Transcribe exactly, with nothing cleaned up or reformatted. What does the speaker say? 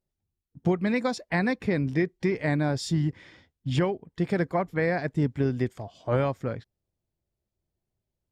burde man ikke også anerkende lidt det, Anna, at sige, jo, det kan da godt være, at det er blevet lidt for højrefløjs?